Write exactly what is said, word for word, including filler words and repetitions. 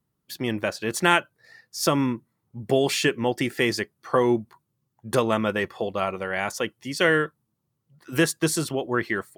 keeps me invested. It's not some bullshit multi-phasic probe dilemma they pulled out of their ass. Like these are this this is what we're here for.